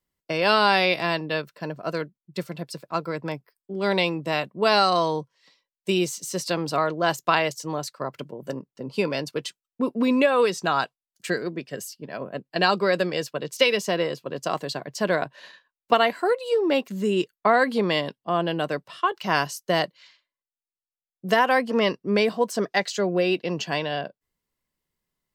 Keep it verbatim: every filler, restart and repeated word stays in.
A I and of kind of other different types of algorithmic learning that, well, these systems are less biased and less corruptible than than humans, which w- we know is not true because, you know, an, an algorithm is what its data set is, what its authors are, et cetera. But I heard you make the argument on another podcast that that argument may hold some extra weight in China